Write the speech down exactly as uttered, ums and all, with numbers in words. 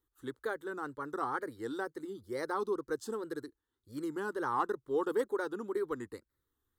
ஃபிளிப்கார்ட்ல நான் பண்ற ஆர்டர் எல்லாத்துலயும் ஏதாவது ஒரு பிரச்சனை வந்துருது. இனிமே அதுல ஆர்டர் போடவே கூடாதுன்னு முடிவு பண்ணிட்டேன்.